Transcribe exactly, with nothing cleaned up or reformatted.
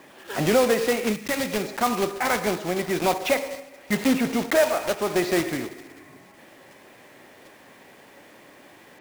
And you know, they say intelligence comes with arrogance when it is not checked. You think you're too clever. That's what they say to you.